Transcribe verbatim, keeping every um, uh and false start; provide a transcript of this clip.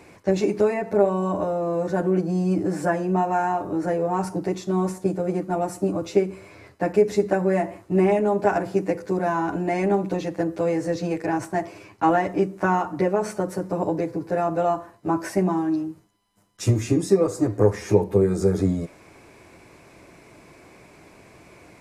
Takže i to je pro uh, řadu lidí zajímavá, zajímavá skutečnost, chtějí to vidět na vlastní oči. Taky přitahuje nejenom ta architektura, nejenom to, že tento jezeří je krásné, ale i ta devastace toho objektu, která byla maximální. Čím vším si vlastně prošlo to jezeří?